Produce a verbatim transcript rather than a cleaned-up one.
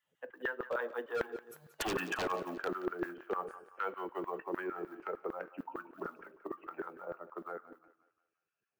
Ez a baj, hogy... Hogy haladunk előre, és a feldolgozatlan élelmiszer látjuk, hogy mentek fölfelé az árak az előre.